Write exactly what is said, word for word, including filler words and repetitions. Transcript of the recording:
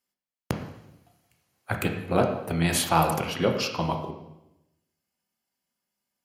Aquest plat també es fa a altres llocs com a cup.